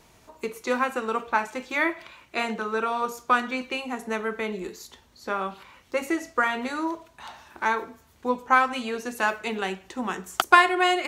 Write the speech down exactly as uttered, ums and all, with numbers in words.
It still has a little plastic here, and the little spongy thing has never been used. So this is brand new. I will probably use this up in like two months. Spider-Man